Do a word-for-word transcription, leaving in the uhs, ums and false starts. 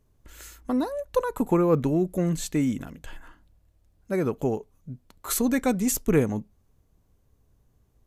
まあ、なんとなくこれは同梱していいなみたいな。だけどこうクソデカディスプレイも